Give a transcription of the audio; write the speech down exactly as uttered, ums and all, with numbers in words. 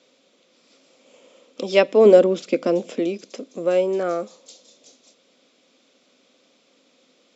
японо русский конфликт война